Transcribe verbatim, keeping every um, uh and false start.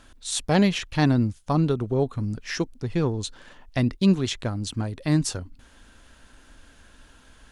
Spanish cannon thundered welcome that shook the hills, and English guns made answer.